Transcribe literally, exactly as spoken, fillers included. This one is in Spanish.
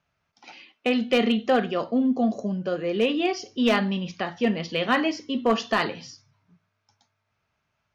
El territorio un conjunto de leyes y administraciones legales y postales.